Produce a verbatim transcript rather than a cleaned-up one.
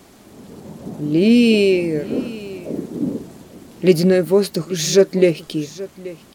Лир. Ледяной воздух жжет легкие.